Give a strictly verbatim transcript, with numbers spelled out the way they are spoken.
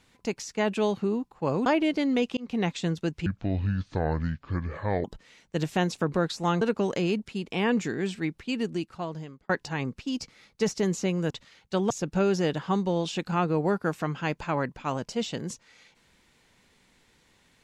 schedule who, quote, delighted in making connections with people he thought he could help. The defense for Burke's long political aide, Pete Andrews, repeatedly called him part-time Pete, distancing the supposed humble Chicago worker from high-powered politicians.